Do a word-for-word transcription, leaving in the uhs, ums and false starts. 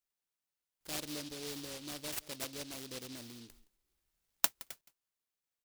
Kar lombo welo ma Vasco da Gama yudore Malindi.